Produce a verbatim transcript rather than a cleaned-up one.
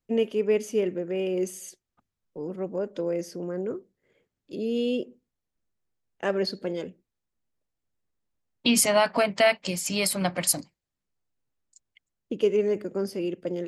Tiene que ver si el bebé es un robot o es humano y abre su pañal. Y se da cuenta que sí es una persona. Y que tiene que conseguir pañales.